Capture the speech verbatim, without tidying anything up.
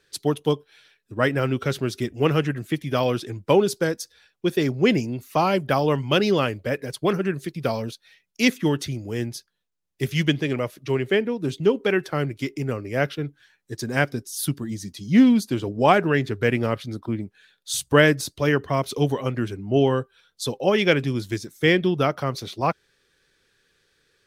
Sportsbook. Right now, new customers get one hundred fifty dollars in bonus bets with a winning five dollar money line bet. That's one hundred fifty dollars if your team wins. If you've been thinking about joining FanDuel, there's no better time to get in on the action. It's an app that's super easy to use. There's a wide range of betting options, including spreads, player props, over-unders, and more. So all you got to do is visit FanDuel.com slash lock.